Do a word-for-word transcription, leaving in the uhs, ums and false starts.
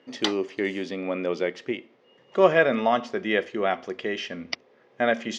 to if you're using Windows X P. Go ahead and launch the D F U application, and if you